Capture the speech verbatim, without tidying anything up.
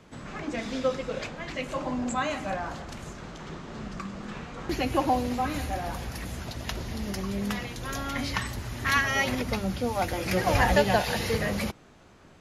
マリちゃん金取ってくる。マリちゃん今日本番やから。マリちゃん今日本番やから。はい、ゆうこも今日は大丈夫。ありがとう。